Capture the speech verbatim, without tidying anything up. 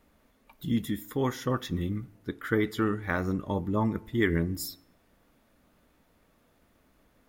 Due to foreshortening, the crater has an oblong appearance.